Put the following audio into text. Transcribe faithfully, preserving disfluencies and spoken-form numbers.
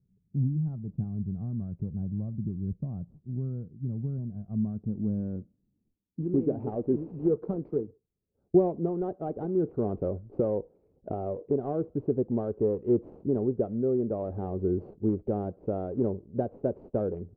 we have the challenge in our market, and I'd love to get your thoughts. We're, you know, we're in a, a market where you we've got houses. Your country. Well, no, not like I'm near Toronto, so uh, in our specific market, it's, you know, we've got million dollar houses. We've got, uh, you know, that's that's starting.